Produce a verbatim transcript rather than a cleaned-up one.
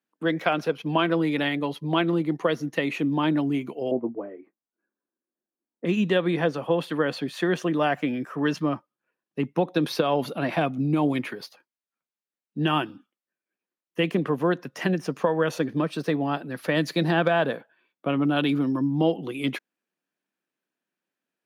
ring concepts, minor league in angles, minor league in presentation, minor league all the way. A E W has a host of wrestlers seriously lacking in charisma. They book themselves, and I have no interest. None. They can pervert the tenets of pro wrestling as much as they want, and their fans can have at it, but I'm not even remotely interested.